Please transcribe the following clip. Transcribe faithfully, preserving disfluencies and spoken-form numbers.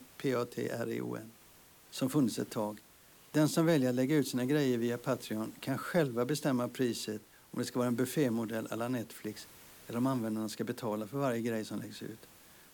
P A T R E O N, som funnits ett tag. Den som väljer att lägga ut sina grejer via Patreon kan själva bestämma priset, om det ska vara en buffémodell eller Netflix, eller om användarna ska betala för varje grej som läggs ut.